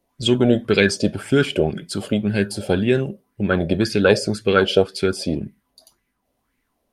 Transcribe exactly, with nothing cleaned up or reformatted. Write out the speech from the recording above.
So genügt bereits die Befürchtung, die Zufriedenheit zu verlieren, um eine gewisse Leistungsbereitschaft zu erzielen.